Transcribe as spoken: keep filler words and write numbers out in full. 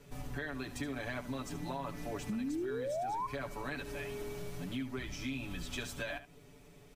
Apparently two and a half months of law enforcement experience doesn't count for anything. The new regime is just that.